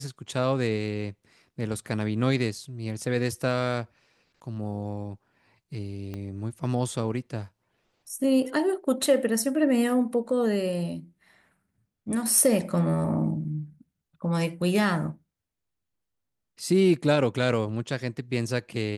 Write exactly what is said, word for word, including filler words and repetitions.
escuchado de, de los cannabinoides y el C B D está como eh, muy famoso ahorita. Sí, algo escuché, pero siempre me dio un poco de, no sé, como, como de cuidado. Sí, claro, claro. Mucha gente piensa que